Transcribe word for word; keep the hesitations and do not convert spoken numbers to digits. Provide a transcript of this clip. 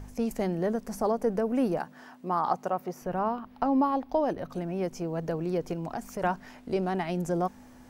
تثييف للاتصالات الدولية مع أطراف الصراع أو مع القوى الإقليمية والدولية المؤثرة لمنع انزلاق